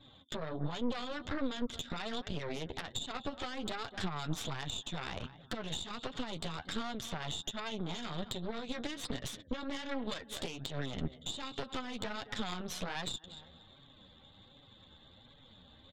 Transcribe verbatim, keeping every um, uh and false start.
for a one dollar per month trial period at shopify.com slash try. Go to shopify.com slash try now to grow your business, no matter what stage you're in. Shopify.com slash